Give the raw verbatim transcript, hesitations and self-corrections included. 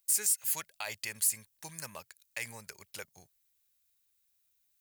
ꯁꯤꯁ ꯐꯨꯗ ꯑꯥꯏꯇꯦꯝꯁꯤꯡ ꯄꯨꯝꯅꯃꯛ ꯑꯩꯉꯣꯟꯗ ꯎꯠꯂꯛꯎ꯫